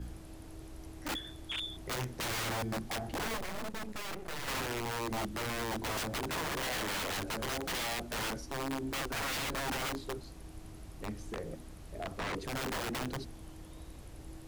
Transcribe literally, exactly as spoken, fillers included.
Este, aprovechando los alimentos